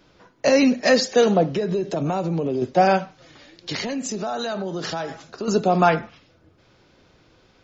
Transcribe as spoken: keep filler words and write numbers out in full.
אין אסתר מגדת עמה ומולדתה, ככן ציווה עליה מרדכי. כתוב זה פעמיים.